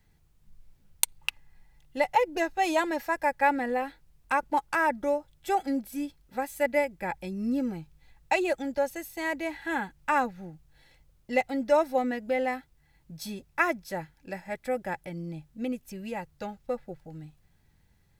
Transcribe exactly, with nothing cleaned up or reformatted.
Le egbe ƒe yamefakaka me la, akpɔ aɖo tso ŋdi va se ɖe ga enyi me eye ŋdɔ sesẽ aɖe hã aʋu. Le ŋdɔ vɔ megbe la, dzi adza le hetɔ ga ene miniti wuiatɔ̃ ƒe ƒoƒo me.